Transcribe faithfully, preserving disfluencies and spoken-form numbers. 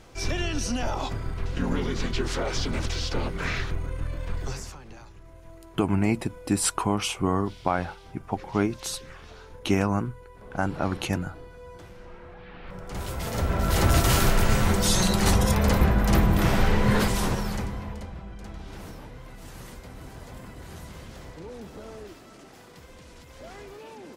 It ends now. You really think you're fast enough to stop me? Let's find out. Dominated discourse were by Hippocrates, Galen, and Avicenna.